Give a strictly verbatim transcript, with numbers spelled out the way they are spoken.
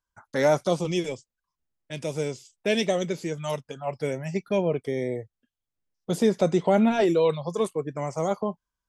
pegada a Estados Unidos. Entonces, técnicamente sí es norte, norte de México, porque, pues sí, está Tijuana y luego nosotros, poquito más abajo.